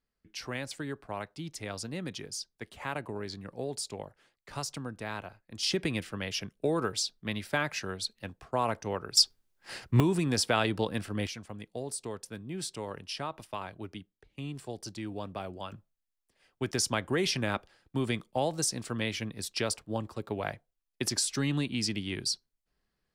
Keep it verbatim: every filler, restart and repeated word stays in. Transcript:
Transfer your product details and images, the categories in your old store, customer data, and shipping information, orders, manufacturers, and product orders. Moving this valuable information from the old store to the new store in Shopify would be painful to do one by one. With this migration app, moving all this information is just one click away. It's extremely easy to use.